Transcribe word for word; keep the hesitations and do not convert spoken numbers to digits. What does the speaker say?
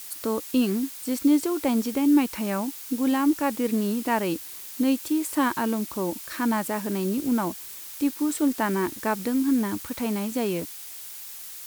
ट' इं जिस्निजौ दाइनजिदाइन मायथाइयाव गुलाम कादिरनि दारै नैथि शाह आलमखौ खाना जाहोनायनि उनाव, तिपु सुल्तानआ गाबदों होनना फोथायनाय जायो।